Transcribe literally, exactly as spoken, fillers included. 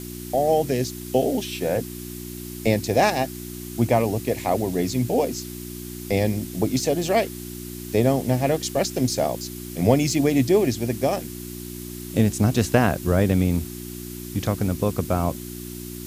all this bullshit. And to that, we got to look at how we're raising boys. And what you said is right. They don't know how to express themselves. And one easy way to do it is with a gun. And it's not just that, right? I mean, you talk in the book about